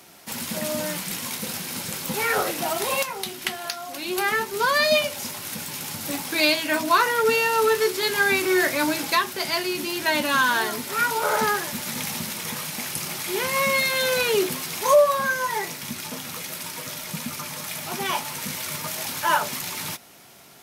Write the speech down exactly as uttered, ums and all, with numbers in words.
Here we go, here we go. We have light. We've created a water wheel with a generator, and we've got the L E D light on. Power. Yay! Four. Okay. Oh.